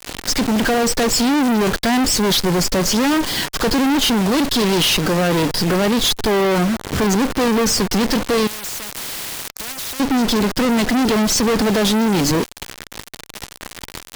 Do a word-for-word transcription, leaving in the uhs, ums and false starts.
опубликовал статью, в Нью-Йорк Таймс вышла его статья, в которой он очень горькие вещи говорит. Говорит, что Facebook появился, Twitter появился, планшетники, электронные книги, он всего этого даже не видел.